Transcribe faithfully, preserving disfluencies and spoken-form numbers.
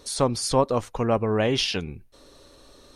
some sort of collaboration.